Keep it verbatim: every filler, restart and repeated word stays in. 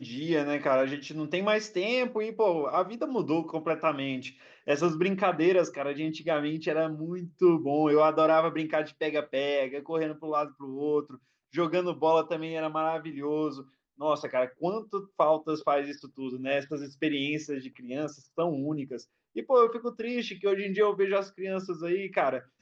dia, né, cara? A gente não tem mais tempo e, pô, a vida mudou completamente. Essas brincadeiras, cara, de antigamente era muito bom. Eu adorava brincar de pega-pega, correndo para um lado para o outro, jogando bola também era maravilhoso. Nossa, cara, quanto faltas faz isso tudo, né? Essas experiências de crianças tão únicas. E, pô, eu fico triste que hoje em dia eu vejo as crianças aí, cara,